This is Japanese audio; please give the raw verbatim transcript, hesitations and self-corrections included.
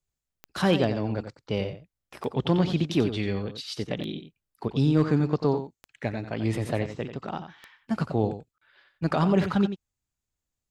海外の音楽って結構音の響きを重要視してたり、こう韻を踏むことがなんか優先されてたりとか、なんかこう、なんかあんまり深み